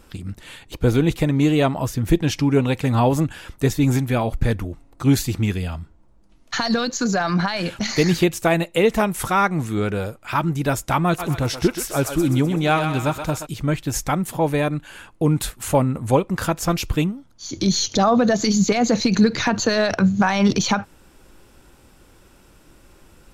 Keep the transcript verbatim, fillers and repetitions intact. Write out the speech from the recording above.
geschrieben. Ich persönlich kenne Miriam aus dem Fitnessstudio in Recklinghausen, deswegen sind wir auch per Du. Grüß dich, Miriam. Hallo zusammen, hi. Wenn ich jetzt deine Eltern fragen würde, haben die das damals also unterstützt, als du in jungen Jahren gesagt hast, ich möchte Stuntfrau werden und von Wolkenkratzern springen? Ich, ich glaube, dass ich sehr, sehr viel Glück hatte, weil ich habe